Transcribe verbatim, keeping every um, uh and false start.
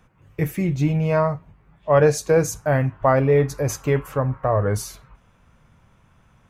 Iphigenia, Orestes and Pylades escaped from Tauris.